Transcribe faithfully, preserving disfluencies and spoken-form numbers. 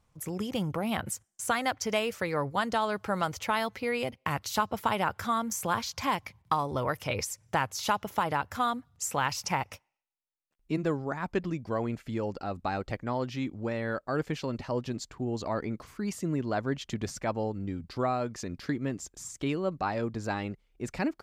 leading brands. Sign up today for your one dollar per month trial period at shopify.com slash tech, all lowercase. That's shopify.com slash tech. In the rapidly growing field of biotechnology, where artificial intelligence tools are increasingly leveraged to discover new drugs and treatments, Scala Biodesign is kind of